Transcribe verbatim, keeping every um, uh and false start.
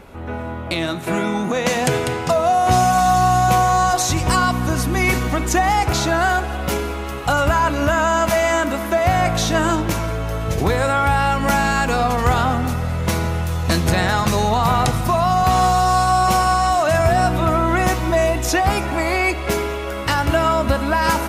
And through it, oh, she offers me protection, a lot of love and affection, whether I'm right or wrong. And down the waterfall, wherever it may take me, I know that life